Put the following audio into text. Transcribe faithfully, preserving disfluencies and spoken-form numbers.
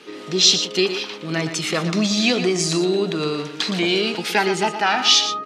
déchiqueté. On a été faire bouillir des os de poulet pour faire les attaches.